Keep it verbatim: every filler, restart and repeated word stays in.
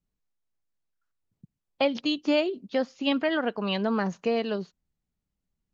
El D J yo siempre lo recomiendo más que los